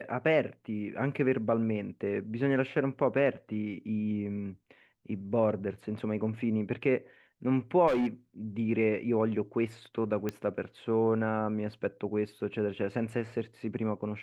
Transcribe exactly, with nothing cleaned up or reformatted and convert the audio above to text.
aperti anche verbalmente, bisogna lasciare un po' aperti i, i borders, insomma i confini, perché non puoi dire io voglio questo da questa persona, mi aspetto questo, eccetera, eccetera, senza essersi prima conosciuti.